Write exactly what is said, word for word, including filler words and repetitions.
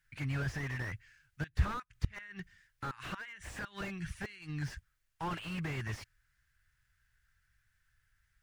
in U S A Today. The top ten uh, highest selling things on eBay this year.